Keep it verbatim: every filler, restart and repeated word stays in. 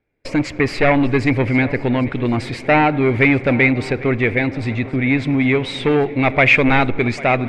bastante especial no desenvolvimento econômico do nosso estado. Eu venho também do setor de eventos e de turismo e eu sou um apaixonado pelo estado